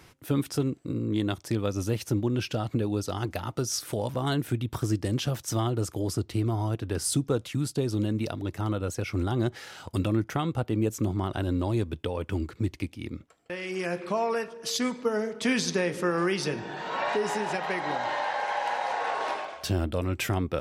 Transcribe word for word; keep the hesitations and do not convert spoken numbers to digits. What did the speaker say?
fünfzehn, je nach Zählweise sechzehn Bundesstaaten der U S A gab es Vorwahlen für die Präsidentschaftswahl. Das große Thema heute, der Super Tuesday, so nennen die Amerikaner das ja schon lange. Und Donald Trump hat dem jetzt nochmal eine neue Bedeutung mitgegeben. They uh, call it Super Tuesday for a reason. This is a big one. Tja, Donald Trump